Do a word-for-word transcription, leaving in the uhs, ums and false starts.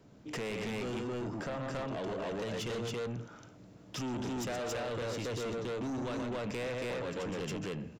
caregiver will come come our attention through the child welfare system who want care for the children.